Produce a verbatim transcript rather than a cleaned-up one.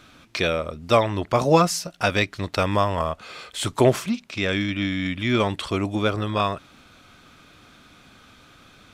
dans nos paroisses, avec notamment ce conflit qui a eu lieu entre le gouvernement